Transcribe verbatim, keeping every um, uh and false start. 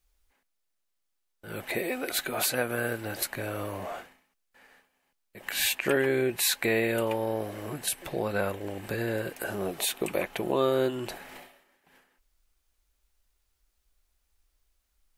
Okay, let's go seven. Let's go extrude, scale. Let's pull it out a little bit. And let's go back to one.